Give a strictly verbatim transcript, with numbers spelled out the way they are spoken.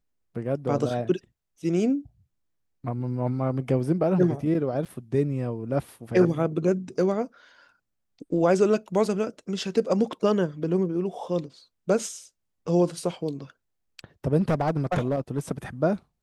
بجد بعد والله. خبرة سنين هم هم متجوزين بقالهم جامعة. كتير وعرفوا الدنيا ولفوا، اوعى فاهمني. بجد اوعى. وعايز اقول لك معظم الوقت مش هتبقى مقتنع باللي هم بيقولوه خالص، بس هو ده الصح والله. طب انت بعد ما صح. اتطلقتوا لسه بتحبها؟